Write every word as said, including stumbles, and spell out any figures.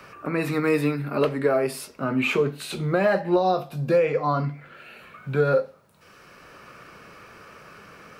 Amazing, amazing. I love you guys. Um, you showed mad love today on the